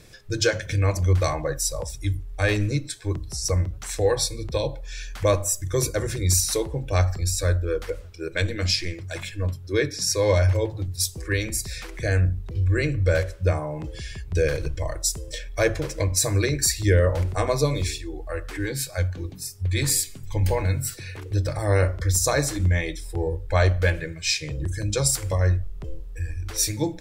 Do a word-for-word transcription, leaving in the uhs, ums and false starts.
the jack cannot go down by itself. If I need to put some force on the top, but because everything is so compact inside the, the vending machine, I cannot do it. So I hope that the springs can bring back down the, the parts. I put on some links here on Amazon if you are curious. I put these components that are precisely made for pipe bending machine. You can just buy a single